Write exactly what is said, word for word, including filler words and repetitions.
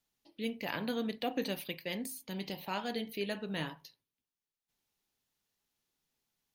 blinkt der andere mit doppelter Frequenz, damit der Fahrer den Fehler bemerkt.